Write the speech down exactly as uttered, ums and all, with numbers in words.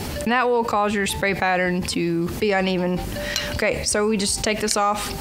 And that will cause your spray pattern to be uneven. Okay, so we just take this off